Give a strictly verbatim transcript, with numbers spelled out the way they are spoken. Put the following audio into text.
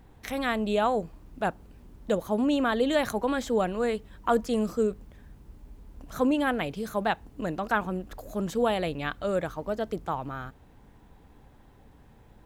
แค่งานเดียวแบบเดี๋ยวเขามีมาเรื่อยๆเขาก็มาชวนเว้ยเอาจริงคือเขามีงานไหนที่เขาแบบเหมือนต้องการความคนช่วยอะไรอย่างเงี้ยเออเดี๋ยวเขาก็จะติดต่อมา